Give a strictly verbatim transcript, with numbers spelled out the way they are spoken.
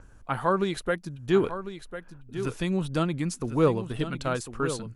I hardly expected to do it. I hardly expected to do it. The thing was done against the will of the hypnotized person.